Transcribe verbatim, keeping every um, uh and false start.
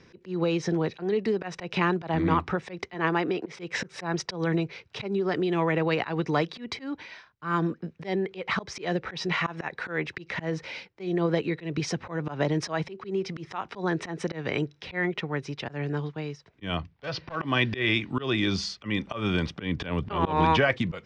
ways in which I'm going to do the best I can, but I'm mm-hmm. not perfect and I might make mistakes because I'm still learning. Can you let me know right away? I would like you to. Um, then it helps the other person have that courage because they know that you're going to be supportive of it. And so I think we need to be thoughtful and sensitive and caring towards each other in those ways. Yeah. Best part of my day really is, I mean, other than spending time with my Aww. lovely Jackie, but